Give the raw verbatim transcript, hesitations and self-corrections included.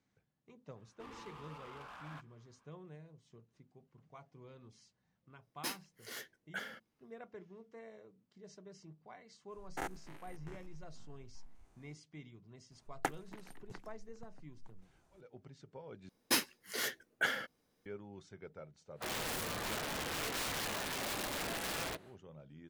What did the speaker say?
Então, estamos chegando aí ao fim de uma gestão, né? O senhor ficou por quatro anos na pasta. E a primeira pergunta é, eu queria saber assim, quais foram as principais realizações nesse período, nesses quatro anos, e os principais desafios também? Olha, o principal é de ser o secretário de Estado, o jornalista,